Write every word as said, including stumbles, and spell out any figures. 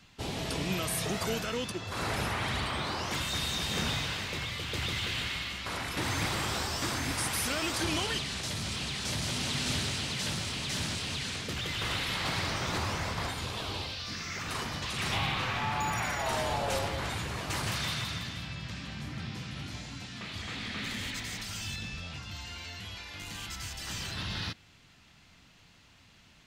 どんな装甲だろうと。貫くのみ。